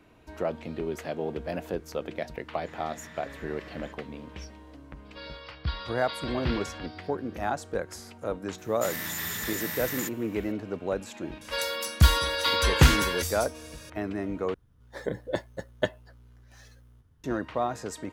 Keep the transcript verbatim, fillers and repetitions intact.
drug can do is have all the benefits of a gastric bypass, but through a chemical means. Perhaps one of the most important aspects of this drug is it doesn't even get into the bloodstream. It gets into the gut and then goes process